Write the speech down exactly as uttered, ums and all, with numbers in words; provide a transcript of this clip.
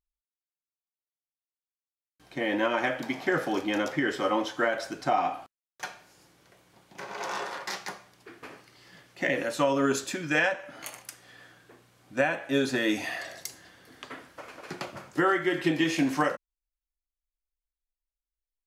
Okay, now I have to be careful again up here so I don't scratch the top. Okay, that's all there is to that. That is a very good condition fret.